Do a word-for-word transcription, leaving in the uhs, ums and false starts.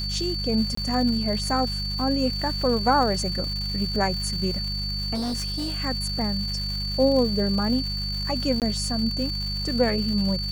"She came to tell me herself only a couple of hours ago," replied Subida. "And as he had spent all their money, I gave her something to bury him with."